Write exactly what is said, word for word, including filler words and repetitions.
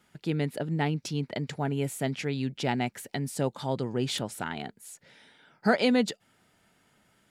documents of nineteenth and twentieth century eugenics and so-called racial science. Her image